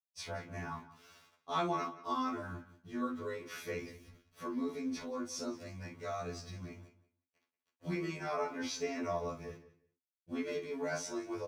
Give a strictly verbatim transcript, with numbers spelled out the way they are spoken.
right now. I want to honor your great faith for moving towards something that God is doing. We may not understand all of it. We may be wrestling with a